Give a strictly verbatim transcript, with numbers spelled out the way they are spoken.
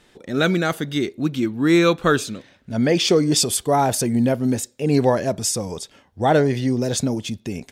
And let me not forget, we get real personal. Now make sure you're subscribed so you never miss any of our episodes. Write a review, let us know what you think.